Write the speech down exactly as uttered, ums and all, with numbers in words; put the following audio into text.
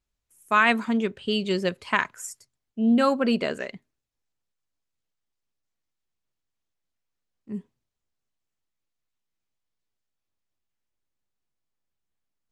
five hundred pages of text. Nobody does it.